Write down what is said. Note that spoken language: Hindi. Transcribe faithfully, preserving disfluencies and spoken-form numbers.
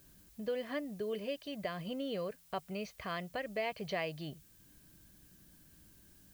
दुल्हन दूल्हे की दाहिनी ओर अपने स्थान पर बैठ जाएगी।